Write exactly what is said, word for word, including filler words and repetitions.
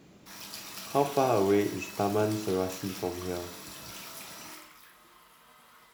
how far away is Taman Serasi from here